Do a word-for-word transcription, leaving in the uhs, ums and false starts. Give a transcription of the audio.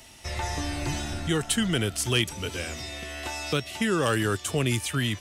You're two minutes late, madame. But here are your twenty-three